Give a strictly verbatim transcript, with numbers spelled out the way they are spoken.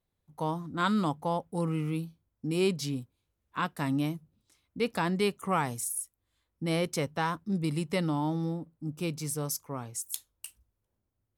kọ na nnọkọ oriri na-eji akanye dịka ndị Kraịst na-echeta mbilite n'ọnwụ nke Jizọs Kraịst.